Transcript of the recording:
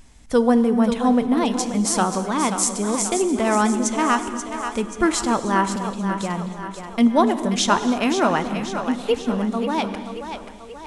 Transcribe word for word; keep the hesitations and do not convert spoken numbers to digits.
So when they went home at night and saw the lad still sitting there on his hack, they burst out laughing at him again, and one of them shot an arrow at him and hit him in the leg.